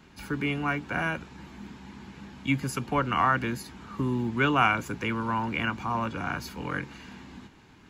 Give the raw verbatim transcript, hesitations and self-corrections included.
for being like that. You can support an artist who realized that they were wrong and apologize for it.